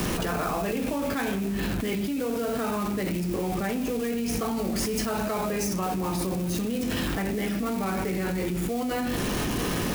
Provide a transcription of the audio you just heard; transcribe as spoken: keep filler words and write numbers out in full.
Ավելի խորքային ներքին լորձաթաղանթներից, բրոնխային ճյուղերի, ստամոքսից, հատկապես վատ մարսողությունից, այդ նեղման բակտերիաների ֆոնը